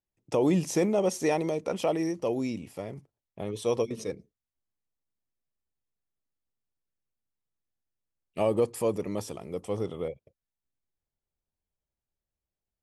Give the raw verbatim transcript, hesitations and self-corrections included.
طويل سنة، بس يعني ما يتقالش عليه طويل، فاهم؟ يعني بس هو طويل سنة. اه، جاد فاذر مثلا، جاد فاذر.